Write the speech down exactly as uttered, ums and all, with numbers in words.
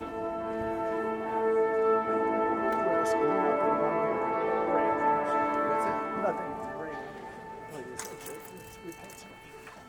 Nothing.